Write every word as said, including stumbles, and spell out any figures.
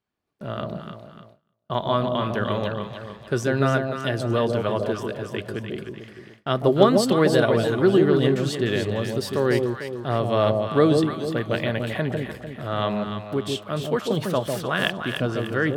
um, on on their own, because they're not as well developed as they, as they could be. Uh, the one story that I was really really interested in was the story of uh, Rosie, played by Anna Kendrick, um, which unfortunately fell flat because of very